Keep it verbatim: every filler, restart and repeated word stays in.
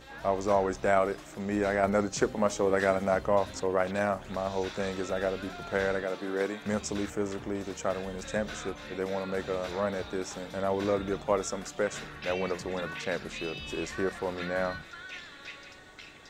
I was always doubted. For me, I got another chip on my shoulder I got to knock off. So right now, my whole thing is I got to be prepared. I got to be ready mentally, physically to try to win this championship. If they want to make a run at this, and, and I would love to be a part of something special. That window to win the championship is here for me now.